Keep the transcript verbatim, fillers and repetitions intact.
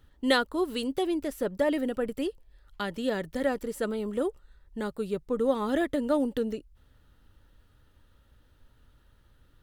నాకు వింత వింత శబ్దాలు వినపడితే, అదీ అర్ధరాత్రి సమయంలో, నాకు ఎప్పుడూ ఆరాటంగా ఉంటుంది.